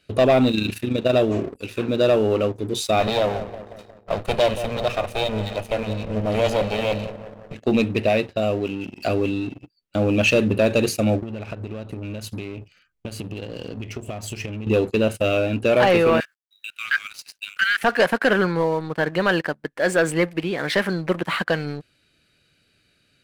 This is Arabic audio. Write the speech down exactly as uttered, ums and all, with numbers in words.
طبعا الفيلم ده لو الفيلم ده لو لو تبص عليه او او كده، الفيلم ده حرفيا من الافلام المميزه اللي هي الكوميك بتاعتها او ال او ال او المشاهد بتاعتها لسه موجوده لحد دلوقتي، والناس ب الناس ب- بتشوفها على السوشيال ميديا وكده. فانت إيه رايك في فيلم ايوه، فاكر فاكر الم- المترجمه اللي كانت بتقزقز لب دي، انا شايف ان الدور بتاعها كان